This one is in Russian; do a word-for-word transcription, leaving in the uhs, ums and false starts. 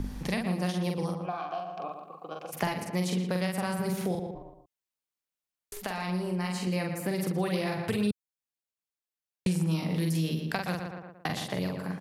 треком даже не было надо куда-то ставить. Начали появляться разные фото. Они начали становиться более примитивными в жизни людей. Как разная тарелка.